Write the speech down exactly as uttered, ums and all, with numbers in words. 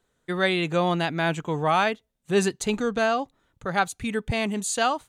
You're ready to go on that magical ride? Visit Tinkerbell, perhaps Peter Pan himself,